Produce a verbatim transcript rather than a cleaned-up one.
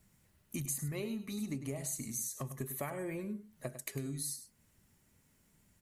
It may be the gases of the firing that cause